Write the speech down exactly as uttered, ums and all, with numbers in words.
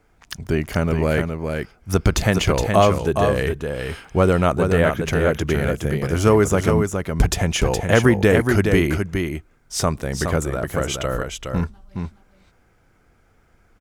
the kind of the like kind of like the potential, the potential of the day, of the day, whether or not the day actually turned out to be anything. But there's always like always like a potential. potential. Every day Every could day be could be something because something of that fresh start. Fresh start. Mm.